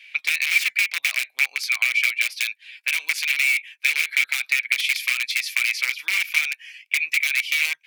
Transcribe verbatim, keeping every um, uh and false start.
And these are people that, like, won't listen to our show, Justin. They don't listen to me. They like her content because she's fun and she's funny. So it's really fun getting to kind of hear